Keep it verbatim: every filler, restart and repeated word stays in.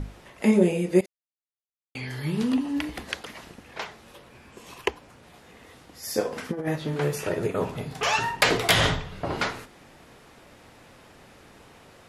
Anyway, this earring. So my bathroom door is slightly open.